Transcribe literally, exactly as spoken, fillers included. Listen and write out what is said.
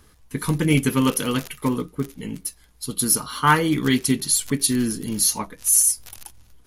The company developed electrical equipment such as high-rated switches in sockets.